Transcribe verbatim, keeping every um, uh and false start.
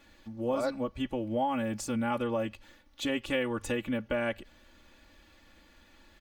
wasn't what? what people wanted. So now they're like, J K, we're taking it back.